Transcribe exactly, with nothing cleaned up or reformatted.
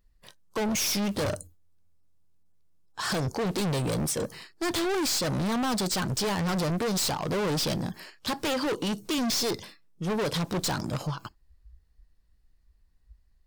供需的很固定的原则。那它为什么要冒着涨价然后人变少的危险呢？它背后一定是，如果它不涨的话，